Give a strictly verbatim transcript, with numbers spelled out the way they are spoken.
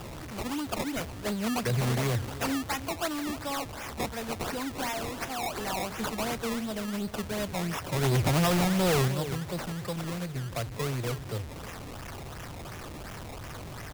seguramente mire, del mundo que tiene. El impacto económico de proyección que ha hecho la Oficina de Turismo del municipio de Ponce. Ok, estamos hablando de uno punto cinco millones de impacto directo.